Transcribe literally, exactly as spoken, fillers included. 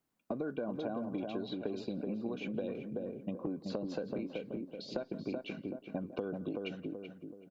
Other downtown beaches facing English Bay include Sunset Beach, Second Beach, and Third Beach.